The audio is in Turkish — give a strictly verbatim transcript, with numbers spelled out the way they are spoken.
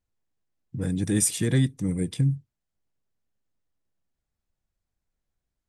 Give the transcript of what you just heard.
Bence de Eskişehir'e gitti mi peki?